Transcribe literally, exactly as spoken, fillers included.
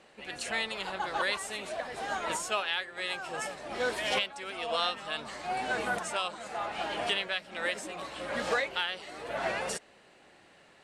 I've been training and have been racing. It's so aggravating because you can't do what you love, and so getting back into racing, I